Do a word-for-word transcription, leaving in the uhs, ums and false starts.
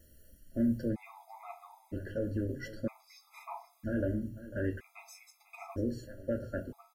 Antonio Romano et Claudio Strunz, Alain avec Los Quadrados.